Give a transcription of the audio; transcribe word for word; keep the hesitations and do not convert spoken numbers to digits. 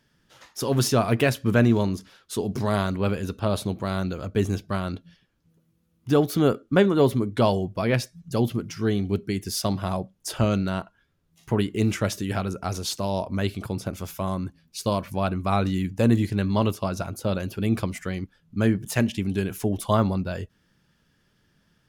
So obviously, I guess with anyone's sort of brand, whether it is a personal brand, a business brand, the ultimate, maybe not the ultimate goal, but I guess the ultimate dream would be to somehow turn that probably interest that you had as, as a start, making content for fun, start providing value. Then if you can then monetize that and turn it into an income stream, maybe potentially even doing it full time one day.